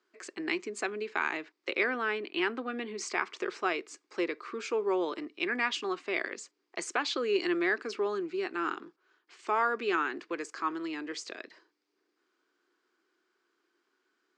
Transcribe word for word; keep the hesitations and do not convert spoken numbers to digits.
In nineteen seventy-five, the airline and the women who staffed their flights played a crucial role in international affairs, especially in America's role in Vietnam, far beyond what is commonly understood.